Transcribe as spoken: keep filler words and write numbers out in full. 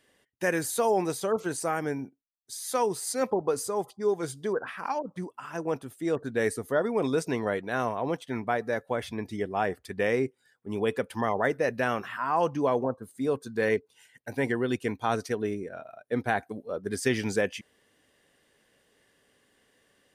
that is so on the surface, Simon, so simple, but so few of us do it. How do I want to feel today? So for everyone listening right now, I want you to invite that question into your life today. When you wake up tomorrow, write that down. How do I want to feel today? I think it really can positively uh, impact the, uh, the decisions that you